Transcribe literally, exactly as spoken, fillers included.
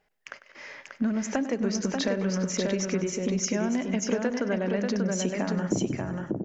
Nonostante questo uccello non sia a rischio di estinzione, è protetto dalla legge messicana.